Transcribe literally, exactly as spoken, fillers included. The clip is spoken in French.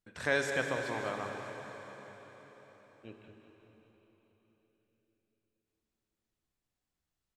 treize, quatorze ans vers là. Ok.